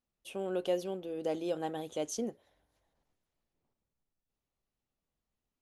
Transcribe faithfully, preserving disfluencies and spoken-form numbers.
l'occasion de- d'aller en Amérique latine.